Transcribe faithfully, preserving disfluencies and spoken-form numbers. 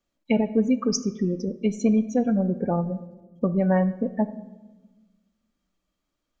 Era così costituito e si iniziarono le prove, ovviamente a